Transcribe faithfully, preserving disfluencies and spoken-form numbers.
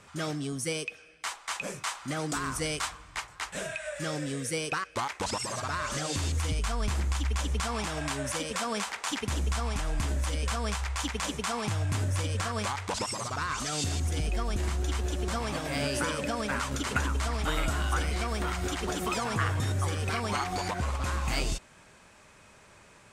No music. No music. No music. No music. Going. Keep it, keep it going. No music. Keep it going. Keep it, keep it going. No music. Going. Keep it, keep it going. No music. Going. No music. Going. Keep it, keep it going. No music. Going. Keep it, keep it going. No music. Going. Keep it, keep it going. No music. Going. Hey.